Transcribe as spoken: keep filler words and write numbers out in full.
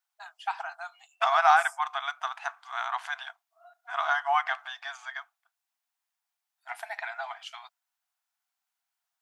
مش هحرق دمي. طب انا عارف برضه ان انت بتحب رافينيا، ايه رايك؟ هو كان بيجز كده. رافينيا كان اداء وحش قوي.